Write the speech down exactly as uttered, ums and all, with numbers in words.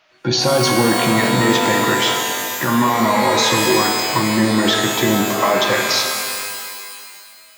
Besides working at newspapers, Germano also worked on numerous cartoon projects.